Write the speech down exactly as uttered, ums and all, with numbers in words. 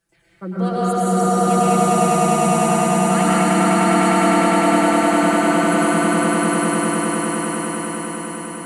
From books.